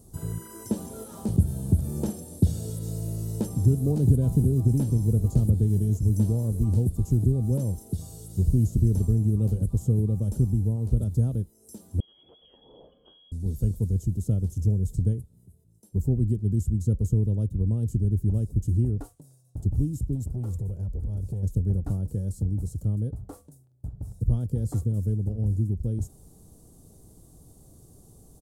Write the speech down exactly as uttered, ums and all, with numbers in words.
Good morning, good afternoon, good evening, whatever time of day it is where you are. We hope that you're doing well. We're pleased to be able to bring you another episode of I Could Be Wrong, but I Doubt It. We're thankful that you decided to join us today. Before we get into this week's episode, I'd like to remind you that if you like what you hear, to please, please, please go to Apple Podcasts and rate our podcast and leave us a comment. The podcast is now available on Google Play